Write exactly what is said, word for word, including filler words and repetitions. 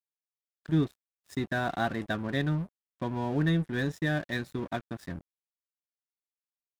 Cruz cita a Rita Moreno como una influencia en su actuación.